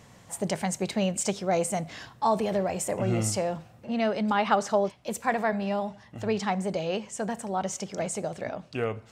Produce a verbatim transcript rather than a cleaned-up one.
It's the difference between sticky rice and all the other rice that we're mm-hmm. used to. You know, in my household, it's part of our meal three times a day, so that's a lot of sticky rice to go through. Yeah.